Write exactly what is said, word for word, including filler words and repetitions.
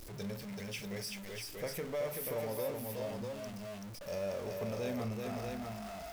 الدنيا الدنيا كويس كويس. فاكر بقى في رمضان رمضان آه وكنا دايما دايما دايما